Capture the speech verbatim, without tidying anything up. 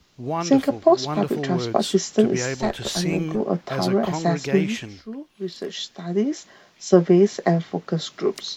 Wonderful, Singapore's wonderful public transport system is set to undergo a thorough assessment through research studies, surveys and focus groups.